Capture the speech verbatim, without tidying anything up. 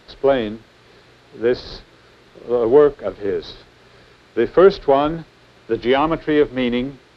explain this uh, work of his. The first one, The Geometry of Meaning,